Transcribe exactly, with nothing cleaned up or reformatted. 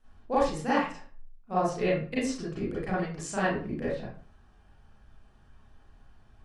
"What is that?" asked Em, instantly becoming decidedly better.